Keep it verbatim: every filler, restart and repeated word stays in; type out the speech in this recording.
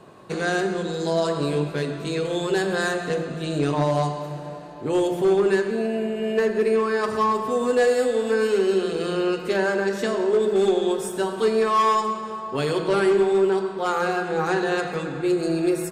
عباد الله يفجرونها تفجيرا يوفون بالنذر ويخافون يوما كان شره مستطيرا ويطعمون الطعام على حبه مسكينا